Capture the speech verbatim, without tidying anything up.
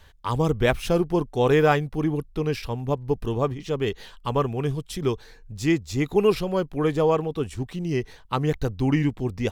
আমার ব্যবসার উপর করের আইন পরিবর্তনের সম্ভাব্য প্রভাব হিসাবে আমার মনে হচ্ছিল যে যে কোনও সময় পড়ে যাওয়ার মতো ঝুঁকি নিয়ে আমি একটা দড়ির উপর দিয়ে